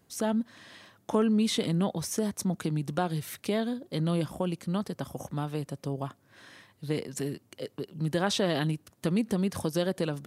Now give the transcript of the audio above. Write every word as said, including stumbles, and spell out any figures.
שם, כל מי שאינו עושה עצמו כמדבר הפקר, אינו יכול לקנות את החוכמה ואת התורה. וזה מדרש שאני תמיד תמיד חוזרת אליו